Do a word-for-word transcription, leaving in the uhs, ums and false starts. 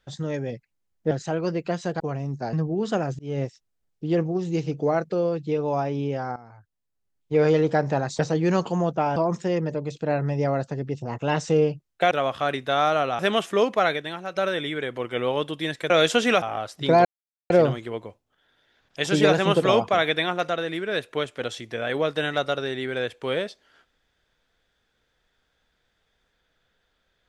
las nueve, pero salgo de casa a las cuarenta, en bus a las diez. Y el bus diez y cuarto, llego ahí a... Llego ahí a Alicante a las desayuno como tal, once, me tengo que esperar media hora hasta que empiece la clase. Claro, trabajar y tal. A la... Hacemos flow para que tengas la tarde libre, porque luego tú tienes que... Claro, eso sí lo hacemos a las cinco, claro, si no me equivoco. Eso sí, sí lo hacemos flow trabajo. Para que tengas la tarde libre después, pero si te da igual tener la tarde libre después...